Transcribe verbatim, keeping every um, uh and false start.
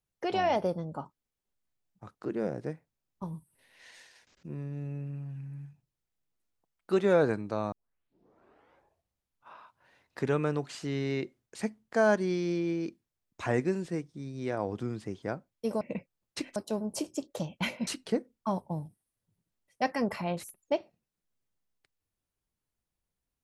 끓여야 어. 되는 거. 아, 끓여야 돼? 어. 음, 끓여야 된다. 그러면 혹시 색깔이 밝은 색이야, 어두운 색이야? 이거 칙, 좀 칙칙해. 칙해? 어, 어. 약간 칙, 갈색?